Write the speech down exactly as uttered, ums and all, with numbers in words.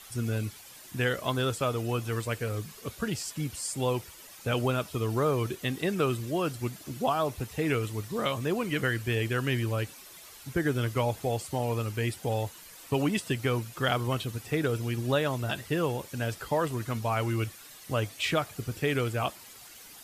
and then there on the other side of the woods there was like a, a pretty steep slope that went up to the road, and in those woods would wild potatoes would grow, and they wouldn't get very big. They're maybe like bigger than a golf ball, smaller than a baseball. But we used to go grab a bunch of potatoes and we'd lay on that hill, and as cars would come by, we would like chuck the potatoes out